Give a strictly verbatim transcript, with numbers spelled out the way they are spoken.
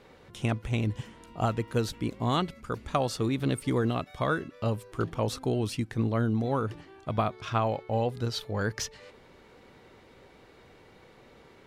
campaign uh, that goes beyond Propel. So even if you are not part of Propel Schools, you can learn more about how all of this works.